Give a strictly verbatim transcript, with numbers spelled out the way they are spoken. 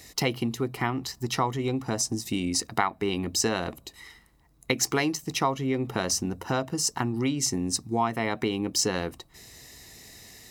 take into account the child or young person's views about being observed. Explain to the child or young person the purpose and reasons why they are being observed.